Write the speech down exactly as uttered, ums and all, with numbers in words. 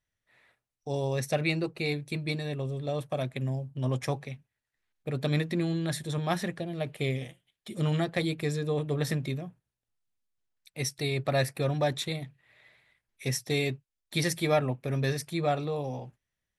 o estar viendo que, quién viene de los dos lados para que no, no lo choque. Pero también he tenido una situación más cercana en la que, en una calle que es de do- doble sentido, este, para esquivar un bache, este, quise esquivarlo, pero en vez de esquivarlo,